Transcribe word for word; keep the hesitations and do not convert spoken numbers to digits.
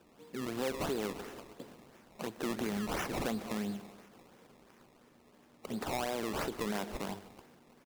the virtue of obedience is something entirely supernatural.